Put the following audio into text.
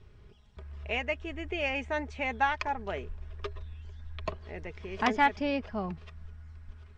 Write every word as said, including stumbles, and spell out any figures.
ए देखी दीदी ऐसा छेदा करबे। ए देखी। अच्छा ठीक हो।